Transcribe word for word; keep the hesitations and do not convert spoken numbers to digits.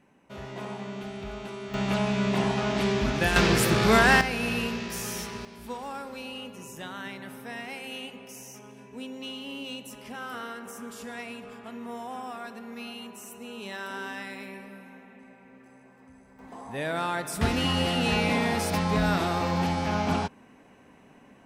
Them's the breaks, for we design our fakes. We need to concentrate on more than meets the eye. There are twenty years to go.